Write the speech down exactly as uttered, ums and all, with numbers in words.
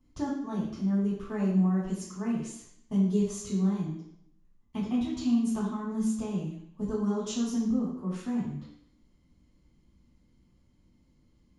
Doth late and early pray more of his grace than gifts to lend, and entertains the harmless day with a well-chosen book or friend.